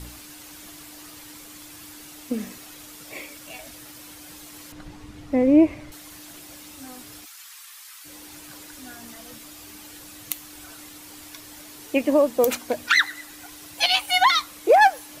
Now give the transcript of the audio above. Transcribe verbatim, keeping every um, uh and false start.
Ready? No. Come on, Maddie. You have to hold both, but